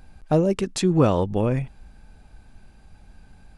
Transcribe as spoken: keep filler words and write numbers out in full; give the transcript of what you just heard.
I like it too well, boy.